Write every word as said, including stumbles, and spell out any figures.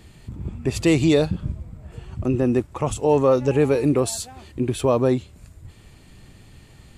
They stay here and then they cross over the river Indus into Swabai.